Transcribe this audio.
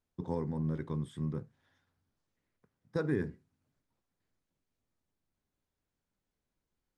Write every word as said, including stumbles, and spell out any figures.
hormonları konusunda. Tabii.